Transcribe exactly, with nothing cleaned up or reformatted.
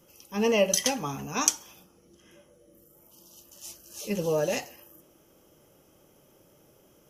അങ്ങനെ എടുത്ത മാങ്ങ ഇതുപോലെ